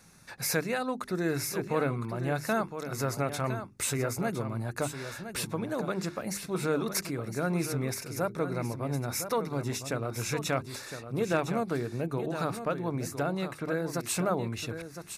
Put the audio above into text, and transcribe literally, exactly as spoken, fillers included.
Serialu, który z uporem maniaka, zaznaczam przyjaznego maniaka, przypominał będzie Państwu, że ludzki organizm jest zaprogramowany na sto dwadzieścia lat życia. Niedawno do jednego ucha wpadło mi zdanie, które zatrzymało mi się.